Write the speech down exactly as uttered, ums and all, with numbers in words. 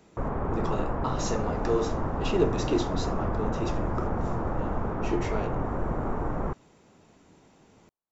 they call it ah Saint Michael's. Actually the biscuits from Saint Michael taste pretty good. Yeah, should try it.